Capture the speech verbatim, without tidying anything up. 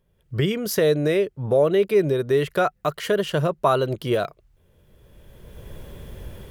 भीमसेन ने, बौने के निर्देश का, अक्षरशः पालन किया